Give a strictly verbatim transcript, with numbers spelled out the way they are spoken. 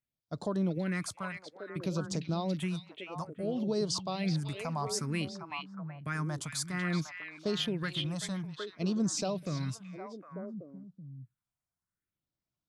According to one expert, because of technology, the old way of spying has become obsolete. Biometric scans, facial recognition, and even cell phones